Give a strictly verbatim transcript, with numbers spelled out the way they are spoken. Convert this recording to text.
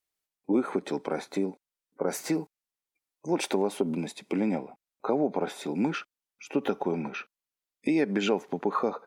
Выхватил, простил. Простил? Вот что в особенности полиняло. Кого простил? Мышь? Что такое мышь? И я бежал в попыхах